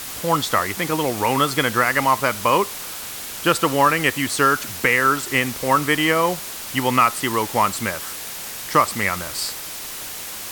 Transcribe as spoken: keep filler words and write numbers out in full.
porn star. You think a little Rona's gonna drag him off that boat? Just a warning, if you search bears in porn video, you will not see Roquan Smith. Trust me on this.